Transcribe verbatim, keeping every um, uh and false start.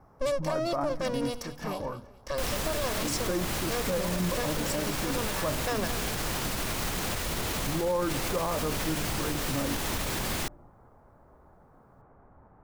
민턴이 컴퍼니니 타카이 Lord God of this great night,